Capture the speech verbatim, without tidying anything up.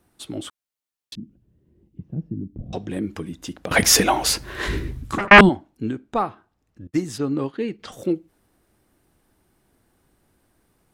Et ça, c'est le problème politique par excellence. Comment ne pas déshonorer, tromper